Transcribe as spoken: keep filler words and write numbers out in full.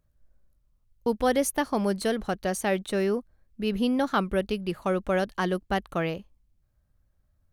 উপদেষ্টা সমুজ্জ্বল ভট্টাচাৰ্যইও বিভিন্ন সাম্প্ৰতিক দিশৰ ওপৰত আলোকপাত কৰে